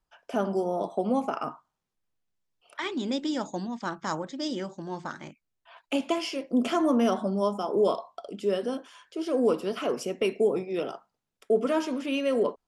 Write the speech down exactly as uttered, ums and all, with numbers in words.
看过红磨坊。哎，你那边有红磨坊，法国这边也有红磨坊哎。哎，但是你看过没有红磨坊？我觉得就是我觉得它有些被过誉了，我不知道是不是因为我